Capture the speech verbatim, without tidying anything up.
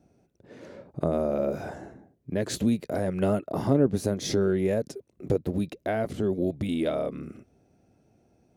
Uh, next week, I am not one hundred percent sure yet, but the week after will be um,